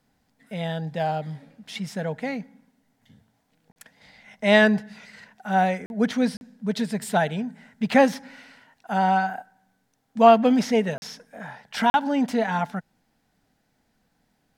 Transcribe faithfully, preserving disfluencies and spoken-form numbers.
And um, she said, okay. And uh, which was which is exciting because, uh, well, let me say this. Uh, traveling to Africa